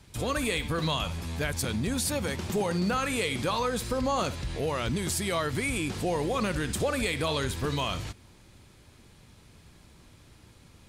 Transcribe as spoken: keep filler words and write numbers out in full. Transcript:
twenty-eight dollars per month. That's a new Civic for ninety-eight dollars per month, or a new C R V for one hundred twenty-eight dollars per month.